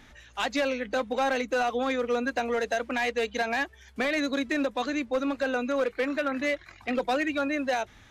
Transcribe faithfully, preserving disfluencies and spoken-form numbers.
ஆட்சியாளர்கிட்ட புகார் அளித்ததாகவும் இவர்கள் வந்து தங்களுடைய தரப்பு நியாயத்தை வைக்கிறாங்க. மேலும் இது குறித்து இந்த பகுதி பொதுமக்கள் வந்து ஒரு பெண்கள் வந்து எங்க பகுதிக்கு வந்து இந்த